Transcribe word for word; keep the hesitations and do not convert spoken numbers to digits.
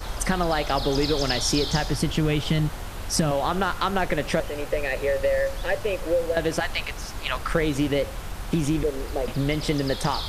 It's kind of like I'll believe it when I see it type of situation. So I'm not I'm not going to trust anything I hear there. I think Will Levis, I think it's, you know, crazy that he's even like mentioned in the top